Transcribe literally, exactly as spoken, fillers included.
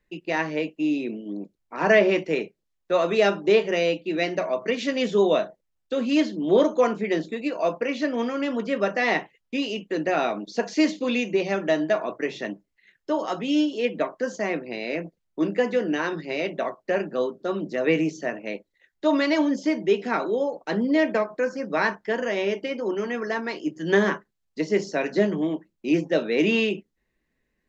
कि क्या है कि आ रहे थे, तो अभी आप देख रहे हैं कि when the operation is over तो ही इज मोर कॉन्फिडेंस, क्योंकि ऑपरेशन उन्होंने मुझे बताया कि it the successfully they have done the operation. तो अभी ये डॉक्टर साहब हैं, उनका जो नाम है डॉक्टर गौतम जवेरी सर है। तो मैंने उनसे देखा, वो अन्य डॉक्टर से बात कर रहे थे, तो उन्होंने बोला मैं इतना जैसे सर्जन हूँ, ही इज द वेरी